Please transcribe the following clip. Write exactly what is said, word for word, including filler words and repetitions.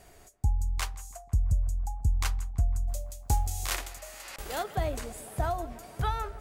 Your face is so